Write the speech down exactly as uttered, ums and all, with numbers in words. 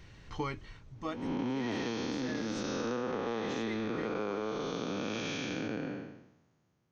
put, but again, it says